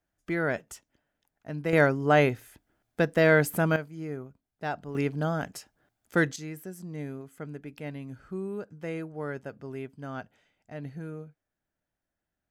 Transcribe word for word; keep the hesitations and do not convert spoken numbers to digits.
spirit, and they are life. But there are some of you that believe not. For Jesus knew from the beginning who they were that believed not, and who